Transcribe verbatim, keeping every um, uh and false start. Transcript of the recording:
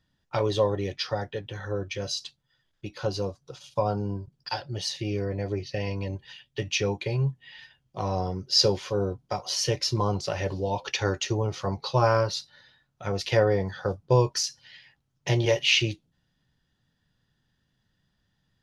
I was already attracted to her just because of the fun atmosphere and everything and the joking. Um, so for about six months, I had walked her to and from class. I was carrying her books, and yet she